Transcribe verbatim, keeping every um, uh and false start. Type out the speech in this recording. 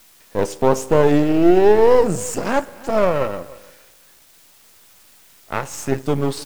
Resposta exata! Acertou, meus